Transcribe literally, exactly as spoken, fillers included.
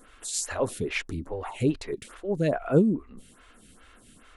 Selfish people hate it for their own.